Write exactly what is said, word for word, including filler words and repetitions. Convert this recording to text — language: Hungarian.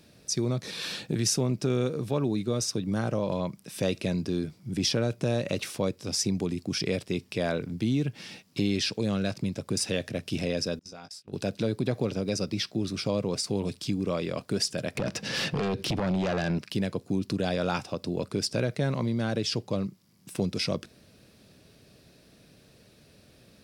Viszont való igaz, hogy mára a fejkendő viselete egyfajta szimbolikus értékkel bír, és olyan lett, mint a közhelyekre kihelyezett zászló. Tehát gyakorlatilag ez a diskurzus arról szól, hogy ki uralja a köztereket, ki van jelen, kinek a kultúrája látható a köztereken, ami már egy sokkal fontosabb